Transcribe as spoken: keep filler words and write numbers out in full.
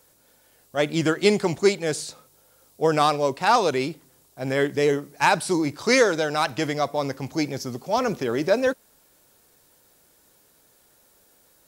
right? Either incompleteness or non-locality, and they're, they're absolutely clear they're not giving up on the completeness of the quantum theory, then they're